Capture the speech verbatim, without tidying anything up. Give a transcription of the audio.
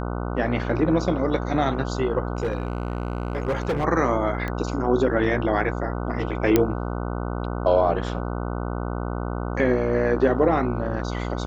يعني خليني مثلا اقول لك انا عن نفسي رحت رحت مره حتى اسمها وادي الريان لو عارفها ناحيه الفيوم. اه، عارفها. آه، دي عباره عن صحراء